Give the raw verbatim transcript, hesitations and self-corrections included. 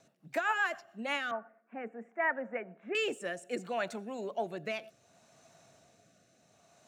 God now has established that Jesus is going to rule over that.